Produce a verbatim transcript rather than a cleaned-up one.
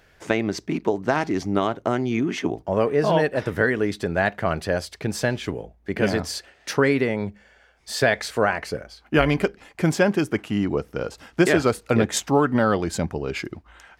famous people, that is not unusual. Although isn't oh. it, at the very least in that contest, consensual? Because yeah. it's trading sex for access. Yeah, I mean, co- consent is the key with this. This yeah. is a, an yeah. extraordinarily simple issue.